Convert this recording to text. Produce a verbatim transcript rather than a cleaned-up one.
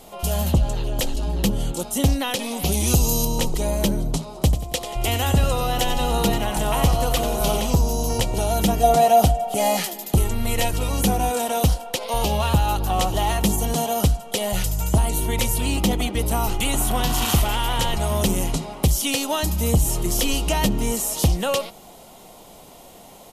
What didn't I do for you, girl? And I know, and I know, and I know I still feel for you. Love like a riddle, yeah. Give me the clues of the riddle. Oh, wow, oh, laugh just a little, yeah. Life's pretty sweet, can't be bitter. This one, she's fine, oh, yeah. If she want this, then she got this. She know